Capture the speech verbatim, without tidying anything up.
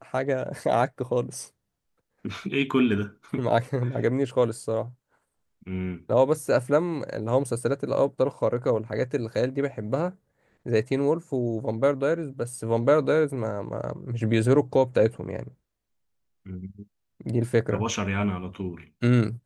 حاجة عك خالص. ايه كل ده؟ ما عج- ما عجبنيش خالص الصراحة. امم. لو هو بس أفلام اللي هو مسلسلات اللي هو أبطال خارقة والحاجات اللي الخيال دي بحبها، زي تين وولف وفامباير دايرز. بس فامباير دايرز ما, ما مش بيظهروا القوة بتاعتهم يعني. دي الفكرة. كبشر يعني على طول.